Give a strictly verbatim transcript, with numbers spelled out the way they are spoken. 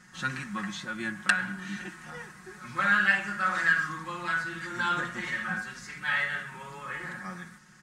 संगीत भविष्य अभियान प्राली मलाई लाग्छ तपाईहरु रूपम वासुको नाम चाहिँ हेर्नु सिक्न आएन म हैन